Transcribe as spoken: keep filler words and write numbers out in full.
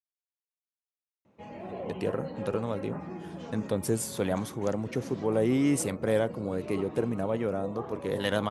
de tierra, un terreno baldío. Entonces solíamos jugar mucho fútbol ahí y siempre era como de que yo terminaba llorando porque él era más